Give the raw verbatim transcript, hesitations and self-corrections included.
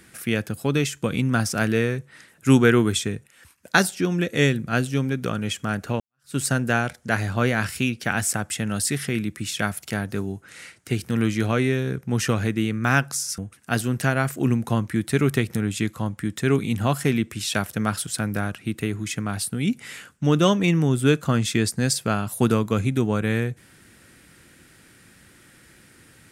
فیت خودش با این مسئله روبرو بشه. از جمله علم، از جمله دانشمندها، خصوصا در دهه‌های اخیر که عصب شناسی خیلی پیشرفت کرده و تکنولوژی‌های مشاهده مغز، از اون طرف علوم کامپیوتر و تکنولوژی کامپیوتر و اینها خیلی پیشرفته، مخصوصا در حیطه هوش مصنوعی، مدام این موضوع کانشیسنس و خودآگاهی دوباره